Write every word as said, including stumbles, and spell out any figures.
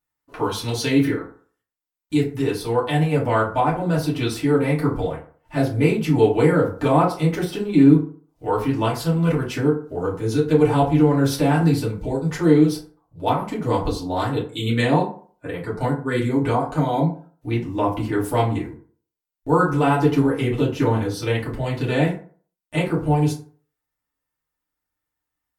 Personal Savior. If this or any of our Bible messages here at Anchor Point has made you aware of God's interest in you, or if you'd like some literature or a visit that would help you to understand these important truths, why don't you drop us a line at email at anchor point radio dot com. We'd love to hear from you. We're glad that you were able to join us at Anchor Point today. Anchor Point is